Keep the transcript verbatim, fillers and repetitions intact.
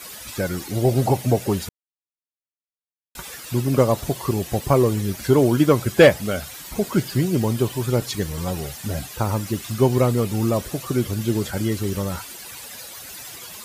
피자를 우걱우걱 먹고 있어. 누군가가 포크로 버팔로윙을 들어 올리던 그때 네. 포크 주인이 먼저 소스라치게 놀라고 네. 다 함께 기겁을 하며 놀라 포크를 던지고 자리에서 일어나